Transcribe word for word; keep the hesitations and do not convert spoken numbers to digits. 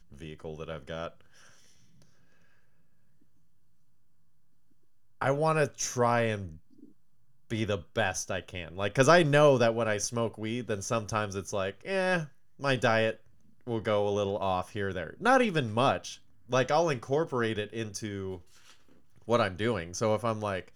vehicle that I've got. I want to try and be the best I can. Like, because I know that when I smoke weed, then sometimes it's like, eh, my diet will go a little off here or there. Not even much. Like, I'll incorporate it into what I'm doing. So if I'm like,